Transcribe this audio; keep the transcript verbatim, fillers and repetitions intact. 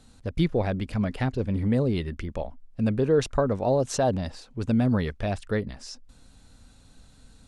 The people had become a captive and humiliated people, and the bitterest part of all its sadness was the memory of past greatness.